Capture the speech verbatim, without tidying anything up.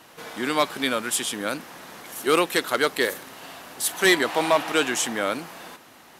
유리막 클리너를 쓰시면 이렇게 가볍게 스프레이 몇 번만 뿌려주시면